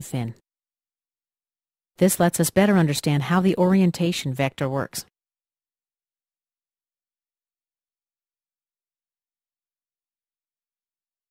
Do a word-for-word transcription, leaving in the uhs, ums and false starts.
thin. This lets us better understand how the orientation vector works.